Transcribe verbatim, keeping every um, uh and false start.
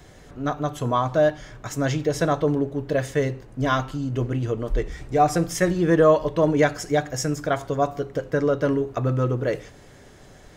Na, na co máte a snažíte se na tom luku trefit nějaký dobrý hodnoty. Dělal jsem celý video o tom, jak, jak Essence craftovat tenhle ten luk, aby byl dobrý.